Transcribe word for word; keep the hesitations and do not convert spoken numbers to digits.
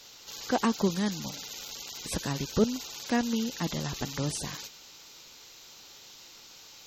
keagungan-Mu, sekalipun kami adalah pendosa.